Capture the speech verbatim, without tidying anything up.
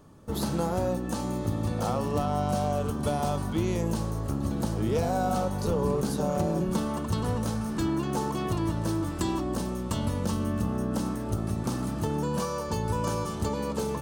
Tonight I lied about being the outdoor type.